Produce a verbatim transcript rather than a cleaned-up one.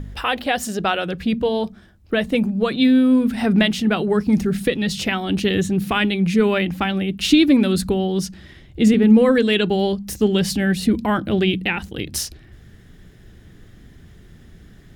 Podcast is about other people, but I think what you have mentioned about working through fitness challenges and finding joy and finally achieving those goals is even more relatable to the listeners who aren't elite athletes.